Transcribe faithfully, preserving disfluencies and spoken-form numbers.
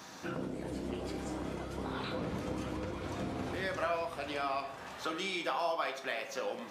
Hier brauchen ja solide Arbeitsplätze, um